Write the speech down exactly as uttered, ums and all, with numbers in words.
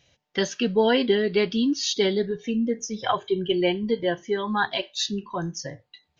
Das Gebäude der Dienststelle befindet sich auf dem Gelände der Firma Action Concept.